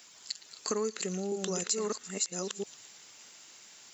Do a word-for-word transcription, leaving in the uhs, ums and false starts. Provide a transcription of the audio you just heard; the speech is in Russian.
крой прямого платья